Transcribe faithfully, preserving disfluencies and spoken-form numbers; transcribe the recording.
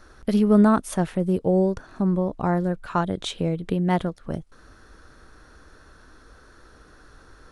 But he will not suffer the old, humble Arler cottage here to be meddled with.